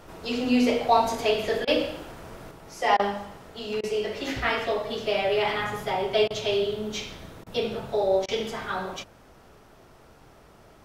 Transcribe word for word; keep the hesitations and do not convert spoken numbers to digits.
You can use it quantitatively, so you use either peak height or peak area, and as I say, they change in proportion to how much